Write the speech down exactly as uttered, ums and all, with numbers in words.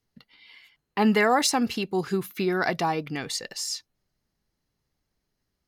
And there are some people who fear a diagnosis.